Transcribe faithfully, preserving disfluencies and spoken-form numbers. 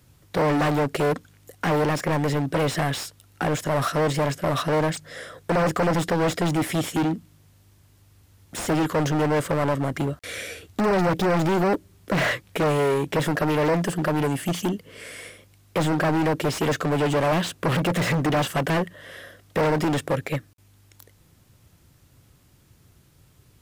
todo el daño que hay de las grandes empresas a los trabajadores y a las trabajadoras, una vez conoces todo esto es difícil seguir consumiendo de forma normativa. Y desde aquí os digo que, que es un camino lento, es un camino difícil, es un camino que si eres como yo llorarás porque te sentirás fatal, pero no tienes por qué.